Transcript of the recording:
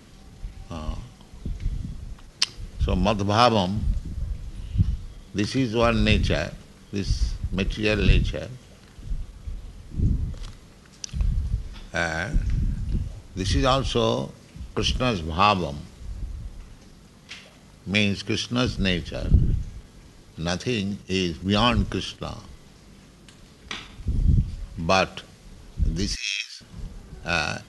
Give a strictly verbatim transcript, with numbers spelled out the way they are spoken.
Uh, so madbhavam, this is one nature, this material nature, and this is also Krishna's bhavam, means Krishna's nature. Nothing is beyond Krishna. But this is uh,